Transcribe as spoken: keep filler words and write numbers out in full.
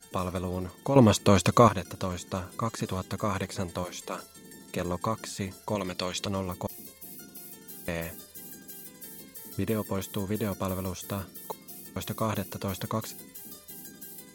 palveluun kolmastoista kahdestoista kaksituhattakahdeksantoista kello kaksi kolmetoista nolla kolme. Video poistuu videopalvelusta kolmastoista kahdestoista kaksituhattakahdeksantoista